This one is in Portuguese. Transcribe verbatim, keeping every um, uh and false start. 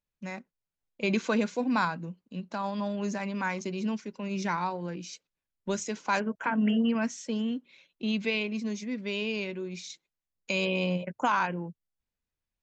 né, ele foi reformado, então não os animais eles não ficam em jaulas, você faz o caminho, assim, e vê eles nos viveiros, eh, claro